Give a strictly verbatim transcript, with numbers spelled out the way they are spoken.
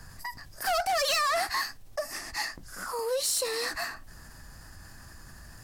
好讨厌啊！好危险啊！